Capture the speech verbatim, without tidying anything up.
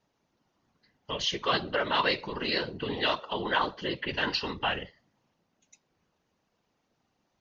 El xicot bramava i corria d'un lloc a un altre cridant son pare.